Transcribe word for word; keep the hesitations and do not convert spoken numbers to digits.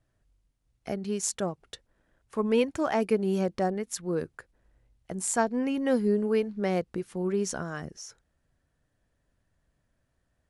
And he stopped, for mental agony had done its work, and suddenly Nahoon went mad before his eyes.